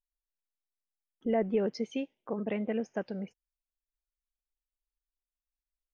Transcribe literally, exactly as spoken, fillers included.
La diocesi comprende lo stato messicano.